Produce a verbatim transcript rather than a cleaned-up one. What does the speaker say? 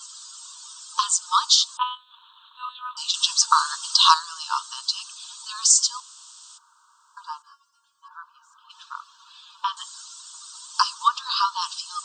As much as relationships are entirely authentic, there is still a dynamic that can never be escaped from. And I wonder how that feels.